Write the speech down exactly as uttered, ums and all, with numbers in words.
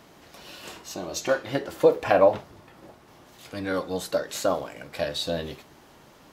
So I'm going to start to hit the foot pedal, and it will start sewing. Okay, so then you